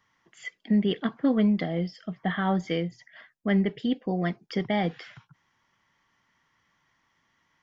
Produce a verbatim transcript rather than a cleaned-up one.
In the upper windows of the houses when the people went to bed.